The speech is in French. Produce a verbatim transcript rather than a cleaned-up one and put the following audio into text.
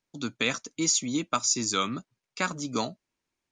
de pertes essuyées par ses hommes, Cardigan